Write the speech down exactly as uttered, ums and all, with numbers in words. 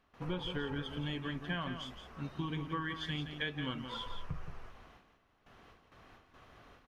Bus service to neighboring towns, including Bury Saint Edmunds.